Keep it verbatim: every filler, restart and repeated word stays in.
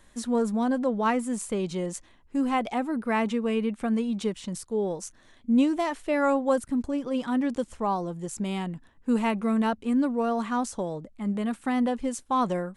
was one of the wisest sages who had ever graduated from the Egyptian schools, knew that Pharaoh was completely under the thrall of this man, who had grown up in the royal household and been a friend of his father